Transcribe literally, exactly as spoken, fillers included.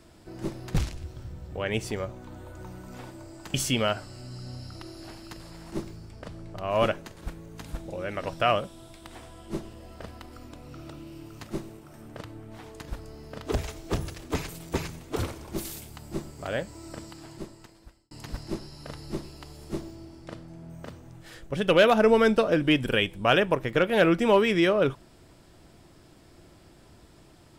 Buenísima. Buenísima. Ahora. Joder, me ha costado, ¿eh? Vale. Por cierto, voy a bajar un momento el bitrate, ¿vale? Porque creo que en el último vídeo el...